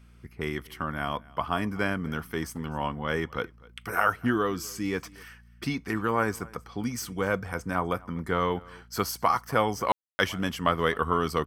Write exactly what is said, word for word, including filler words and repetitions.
the cave turn out behind them and they're facing the wrong way, but, but our heroes see it. Pete, they realize that the police web has now let them go. So Spock tells, oh, I should mention, by the way, Uhura's okay.